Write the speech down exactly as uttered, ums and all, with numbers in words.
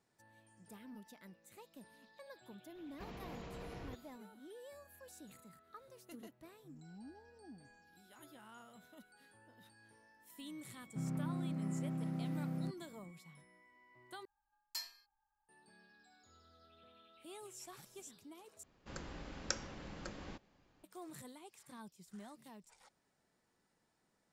Daar moet je aan trekken en dan komt er melk uit. Maar wel heel voorzichtig, anders doet het pijn. Oeh, ja, ja. Fien gaat de stal in en zet de emmer onder Rosa. Dan... Heel zachtjes knijpt. Er komen gelijk straaltjes melk uit.